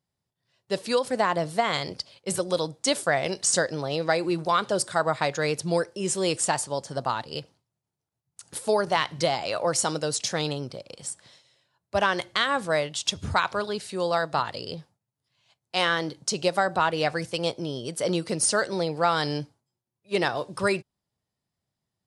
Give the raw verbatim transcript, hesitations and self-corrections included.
The fuel for that event is a little different, certainly, right? We want those carbohydrates more easily accessible to the body for that day or some of those training days. But on average, to properly fuel our body and to give our body everything it needs, and you can certainly run, you know, great